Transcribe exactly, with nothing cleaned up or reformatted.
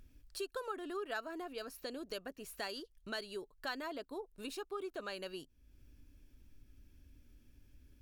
చిక్కుముడులు రవాణా వ్యవస్థను దెబ్బతీస్తాయి మరియు కణాలకు విషపూరితమైనవి.